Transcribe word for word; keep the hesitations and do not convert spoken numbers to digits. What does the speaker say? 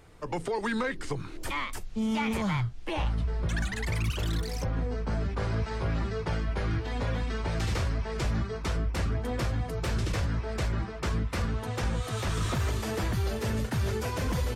Before we make them. Ah, son of a bitch.